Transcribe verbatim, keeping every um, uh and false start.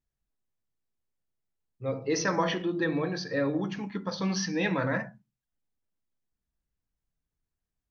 No- Esse A Morte do Demônios é o último que passou no cinema, né?